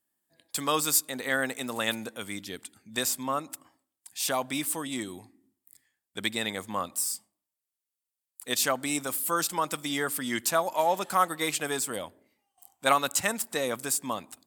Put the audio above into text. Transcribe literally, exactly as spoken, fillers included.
to Moses and Aaron in the land of Egypt, "This month shall be for you the beginning of months. It shall be the first month of the year for you. Tell all the congregation of Israel that on the tenth day of this month